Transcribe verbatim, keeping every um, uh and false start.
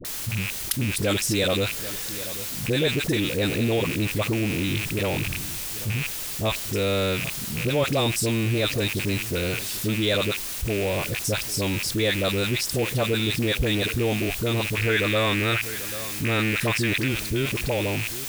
industrialiserade. Det ledde till en enorm inflation i Iran. Att eh, det var ett land som helt enkelt inte fungerade på ett sätt som speglade. Visst, folk hade lite mer pengar i plånboken, hade fått höjda löner, men det fanns inget utbud att tala om.